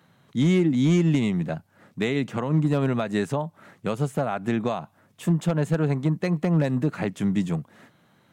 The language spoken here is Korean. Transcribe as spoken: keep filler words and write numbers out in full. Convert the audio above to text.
이일이일님입니다. 내일 결혼기념일을 맞이해서 여섯 살 아들과 춘천에 새로 생긴 땡땡랜드 갈 준비 중.